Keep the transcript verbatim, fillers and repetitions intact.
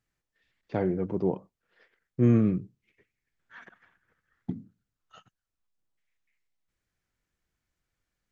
下雨的不多。嗯，